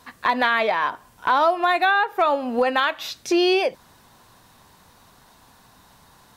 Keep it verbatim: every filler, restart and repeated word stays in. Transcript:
Anaya. Oh my god, from Wenatchee.